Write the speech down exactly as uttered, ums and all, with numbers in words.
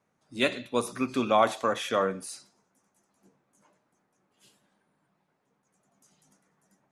Yet it was little too large for assurance.